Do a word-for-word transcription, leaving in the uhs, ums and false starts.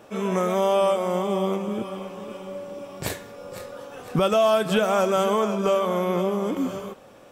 ولا جعله الله